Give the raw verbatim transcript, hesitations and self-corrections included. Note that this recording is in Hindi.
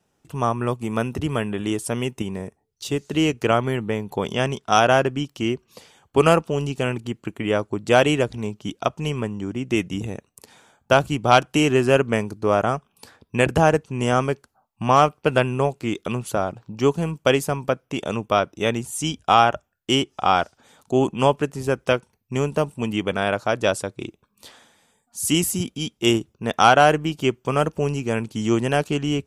मामलों की मंत्रिमंडलीय समिति ने क्षेत्रीय ग्रामीण बैंकों यानी आरआरबी के पुनर्पूंजीकरण की प्रक्रिया को जारी रखने की अपनी मंजूरी दे दी है, ताकि भारतीय रिजर्व बैंक द्वारा निर्धारित नियामक मापदंडों के अनुसार जोखिम परिसंपत्ति अनुपात यानी सी आर ए आर को नौ प्रतिशत तक न्यूनतम पूंजी बनाए रखा जा सके। सी सी ई ए ने आरआरबी के पुनर्पूंजीकरण की योजना के लिए